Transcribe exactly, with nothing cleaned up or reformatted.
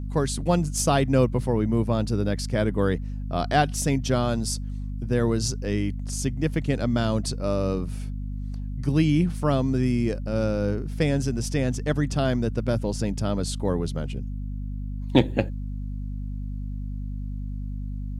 Of course, one side note before we move on to the next category, uh, at Saint John's, there was a significant amount of glee from the uh, fans in the stands every time that the Bethel Saint Thomas score was mentioned.